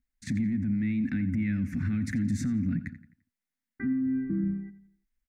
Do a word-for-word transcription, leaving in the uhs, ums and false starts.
to give you the main idea of how it's going to sound like.